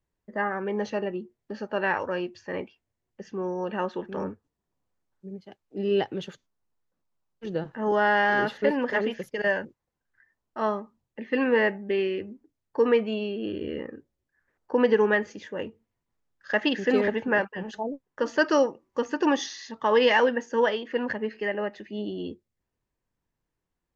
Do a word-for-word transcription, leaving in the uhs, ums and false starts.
بتاع منة شلبي، لسه طالع قريب السنة دي، اسمه الهوى من سلطان. من شا... لا ما شفتوش ده. هو شفت فيلم تعريف خفيف بس. كده. اه الفيلم ب- كوميدي كوميدي رومانسي شوية، خفيف، فيلم انتي خفيف. ما مش قصته قصته مش قوية قوي، بس هو ايه، فيلم خفيف كده اللي هو تشوفيه